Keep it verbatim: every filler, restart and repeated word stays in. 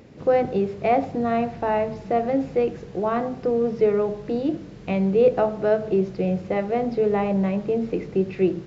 Sequence is S nine five seven six one two zero P and date of birth is twenty seven July nineteen sixty three.